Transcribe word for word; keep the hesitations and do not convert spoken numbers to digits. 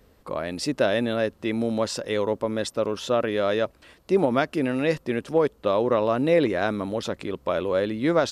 Sitä ennen ajettiin muun muassa Euroopan mestaruussarjaa ja Timo Mäkinen on ehtinyt voittaa urallaan neljä M M-osakilpailua eli Jyväskylä